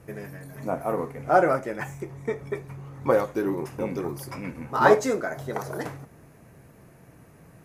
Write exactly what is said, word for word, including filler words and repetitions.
ないないないないあるわけないあるわけないまあやってるやってるんですよ、うんうんまあ、iTunes から聞けますよね